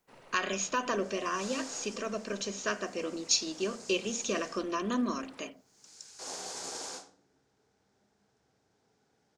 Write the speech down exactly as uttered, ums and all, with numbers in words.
Arrestata l'operaia, si trova processata per omicidio e rischia la condanna a morte.